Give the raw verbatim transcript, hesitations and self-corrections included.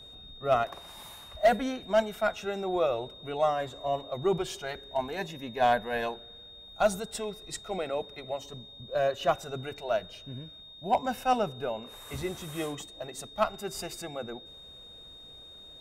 Right. Every manufacturer in the world relies on a rubber strip on the edge of your guide rail. As the tooth is coming up, it wants to uh, shatter the brittle edge. Mm-hmm. What Mafell have done is introduced, and it's a patented system where the